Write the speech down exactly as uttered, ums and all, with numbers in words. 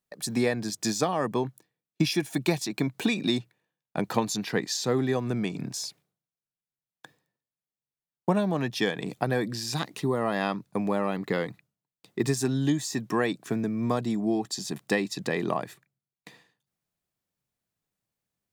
to the end as desirable, he should forget it completely and concentrate solely on the means. When I'm on a journey, I know exactly where I am and where I'm going. It is a lucid break from the muddy waters of day-to-day life.